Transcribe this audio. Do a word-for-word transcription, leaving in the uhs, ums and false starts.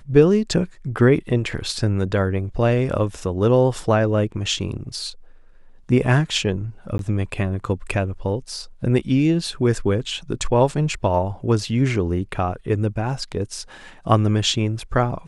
Billy took great interest in the darting play of the little fly-like machines, the action of the mechanical catapults, and the ease with which the twelve-inch ball was usually caught in the baskets on the machine's prow.